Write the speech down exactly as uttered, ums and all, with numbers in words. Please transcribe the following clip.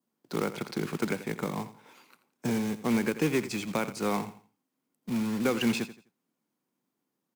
która traktuje fotografię jako o, o negatywie, gdzieś bardzo dobrze mi się